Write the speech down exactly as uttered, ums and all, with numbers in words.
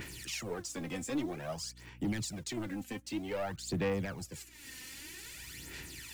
Schwartz than against anyone else. You mentioned the two hundred fifteen yards today. That was the